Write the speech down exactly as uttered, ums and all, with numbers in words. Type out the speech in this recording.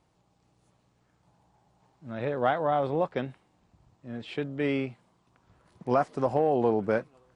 And I hit it right where I was looking, and it should be left of the hole a little bit.